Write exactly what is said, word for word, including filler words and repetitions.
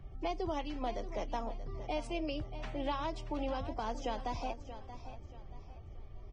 मैं तुम्हारी मदद करता हूँ। ऐसे में राज पूर्णिमा के पास जाता है।